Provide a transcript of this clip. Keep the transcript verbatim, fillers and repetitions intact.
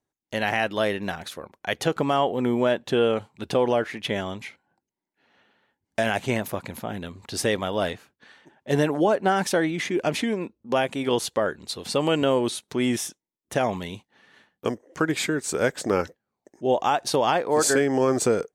and I had lighted nocks for him. I took him out when we went to the Total Archery Challenge, and I can't fucking find him to save my life. And then what nocks are you shooting? I'm shooting Black Eagle Spartan. So if someone knows, please tell me. I'm pretty sure it's the X-Nock. Well, I so I ordered the same ones that